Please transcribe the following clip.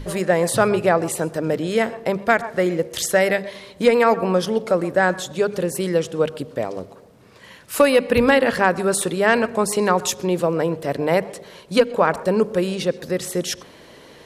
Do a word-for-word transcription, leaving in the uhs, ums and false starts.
Vida em São Miguel e Santa Maria, em parte da Ilha Terceira e em algumas localidades de outras ilhas do arquipélago. Foi a primeira rádio açoriana com sinal disponível na internet e a quarta no país a poder ser escutada.